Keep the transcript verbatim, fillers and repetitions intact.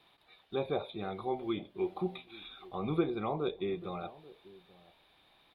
L'affaire fit un grand bruit aux Cook, en Nouvelle-Zélande et dans la